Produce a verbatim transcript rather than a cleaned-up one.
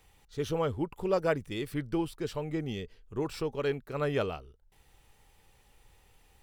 সে সময় হুডখোলা গাড়িতে ফেরদৌসকে সঙ্গে নিয়ে রোড শো করেন কানাইয়ালাল